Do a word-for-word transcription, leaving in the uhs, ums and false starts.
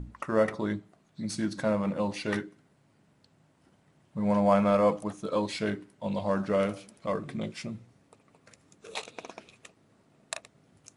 correctly. You can see it's kind of an L shape. We want to line that up with the L shape on the hard drive powered connection.